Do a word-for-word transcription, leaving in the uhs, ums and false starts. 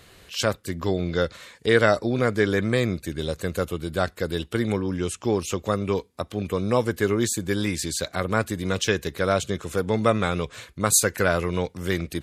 Chattagong era una delle menti dell'attentato di Dacca del primo luglio scorso, quando appunto nove terroristi dell'ISIS armati di macete, Kalashnikov e bomba a mano massacrarono venti